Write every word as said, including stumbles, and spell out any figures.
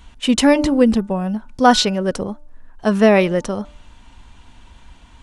She turned to Winterbourne, blushing a little, a very little.